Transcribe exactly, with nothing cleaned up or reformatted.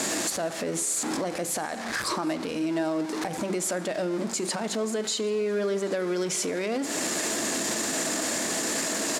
stuff is, like I said, comedy, you know. I think these are the only two titles that she released that are really serious.